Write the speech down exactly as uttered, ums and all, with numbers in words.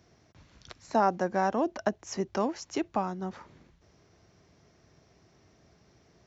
сад огород от цветов степанов